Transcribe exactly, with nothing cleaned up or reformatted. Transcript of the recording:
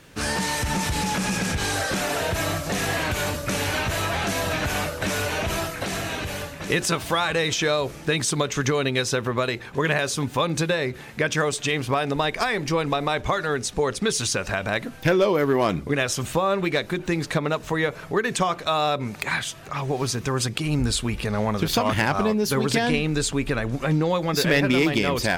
It's a Friday show. Thanks so much for joining us, everybody. We're going to have some fun today. Got your host, James, behind the mic. I am joined by my partner in sports, Mister Seth Habhagger. Hello, everyone. We're going to have some fun. We got good things coming up for you. We're going to talk, um, gosh, oh, what was it? There was a game this weekend I wanted There's to talk about. There's something happening this there weekend? There was a game this weekend. I, I know I wanted some to... Some N B A games notes. happening.